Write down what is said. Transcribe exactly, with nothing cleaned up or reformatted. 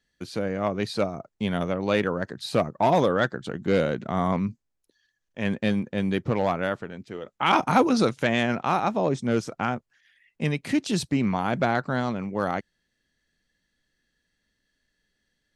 to say, oh, they suck. You know, their later records suck. All their records are good. Um, and and and they put a lot of effort into it. I, I was a fan. I, I've always noticed I, and it could just be my background and where I